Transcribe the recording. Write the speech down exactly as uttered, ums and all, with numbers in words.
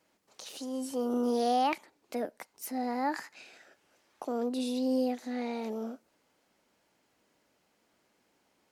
cuisinière, docteur, conduire... Euh...